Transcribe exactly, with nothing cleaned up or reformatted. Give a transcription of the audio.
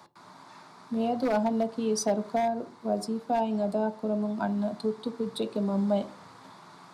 މިއަދު އަހަންނަކީ ސަރުކާރު ވަޒީފާއެއް އަދާ ކުރަމުން އަންނަ ތުއްތު ކުއްޖެއްގެ މަންމައެއް